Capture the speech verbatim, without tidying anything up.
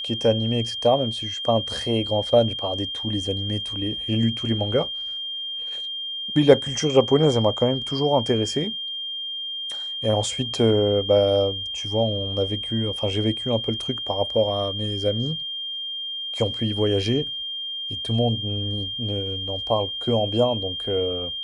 qui était animé, et cetera. Même si je suis pas un très grand fan, j'ai pas regardé tous les animés, tous les... j'ai lu tous les mangas. Mais la culture japonaise, elle m'a quand même toujours intéressé. Et ensuite, euh, bah, tu vois, on a vécu, enfin, j'ai vécu un peu le truc par rapport à mes amis qui ont pu y voyager. Et tout le monde n'y- ne- n'en parle que en bien. Donc, euh,